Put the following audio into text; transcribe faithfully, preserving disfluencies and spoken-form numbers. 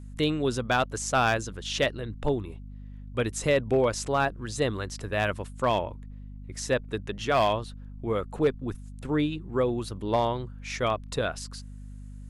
Thing was about the size of a Shetland pony, but its head bore a slight resemblance to that of a frog, except that the jaws were equipped with three rows of long, sharp tusks.